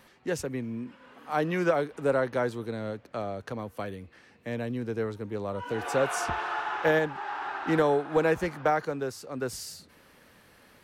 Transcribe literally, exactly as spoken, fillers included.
Yes, I mean, I knew that our, that our guys were going to uh, come out fighting, and I knew that there was going to be a lot of third sets. And, you know, when I think back on this on this